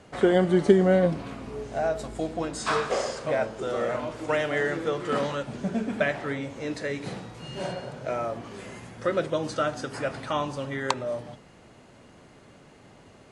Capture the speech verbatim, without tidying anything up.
Your M G T, man? Uh, it's a four point six, got the Fram air filter on it, factory intake. Um, pretty much bone stock, except it's got the Kongs on here and the